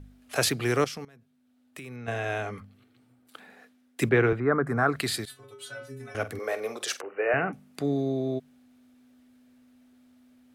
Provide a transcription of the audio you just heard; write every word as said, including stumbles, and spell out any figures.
θα συμπληρώσουμε την, ε, την περιοδεία με την άλκηση στο ψάρτη, την αγαπημένη μου, τη σπουδαία, που